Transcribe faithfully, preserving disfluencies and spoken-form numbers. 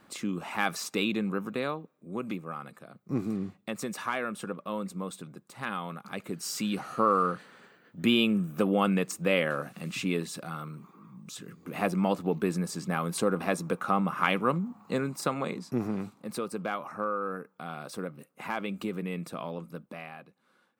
to have stayed in Riverdale would be Veronica. Mm-hmm. And since Hiram sort of owns most of the town, I could see her being the one that's there, and she is um, sort of has multiple businesses now and sort of has become Hiram in some ways. Mm-hmm. And so it's about her uh, sort of having given in to all of the bad